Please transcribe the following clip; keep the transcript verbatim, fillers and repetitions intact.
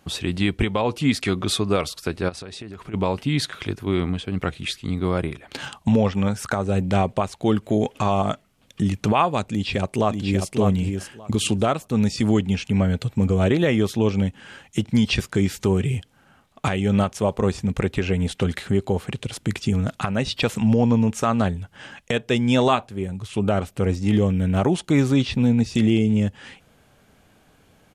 Среди прибалтийских государств, кстати, о соседях прибалтийских, Литвы, мы сегодня практически не говорили. Можно сказать, да, поскольку а, Литва, в отличие от Латвии и Эстонии, государство на сегодняшний момент, вот мы говорили о ее сложной этнической истории, о ее нацвопросе на протяжении стольких веков ретроспективно, она сейчас мононациональна. Это не Латвия, государство, разделенное на русскоязычное население